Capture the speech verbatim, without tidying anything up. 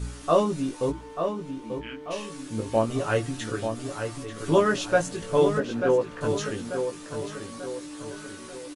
Oh the oak, oh the oak, oh the bonny ivy tree, flourish fested home in the north country.